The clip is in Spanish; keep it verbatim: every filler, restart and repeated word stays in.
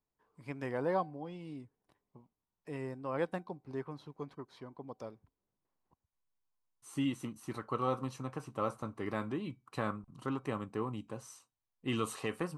En general era muy, eh, no era tan complejo en su construcción como tal. Sí, sí, sí recuerdo haberme hecho una casita bastante grande y quedan relativamente bonitas. Y los jefes